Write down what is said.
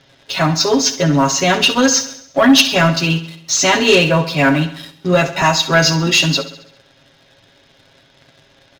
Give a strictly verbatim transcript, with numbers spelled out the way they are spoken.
councils in Los Angeles, Orange County, San Diego County, who have passed resolutions